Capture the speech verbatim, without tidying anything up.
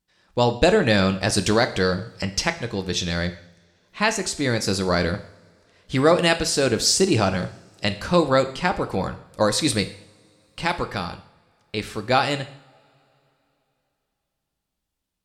While better known as a director and technical visionary, has experience as a writer. He wrote an episode of City Hunter and co-wrote Capricorn, or excuse me, Capricorn, a forgotten